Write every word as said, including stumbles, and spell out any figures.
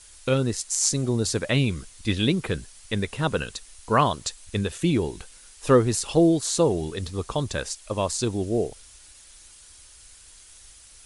Earnest singleness of aim did Lincoln, in the cabinet, Grant, in the field, throw his whole soul into the contest of our Civil War.